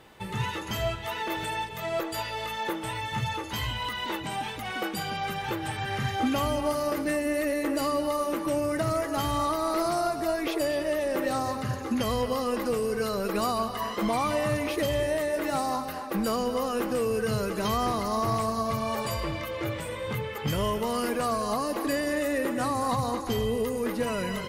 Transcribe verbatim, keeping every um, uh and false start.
नवरात्रे ना पूजन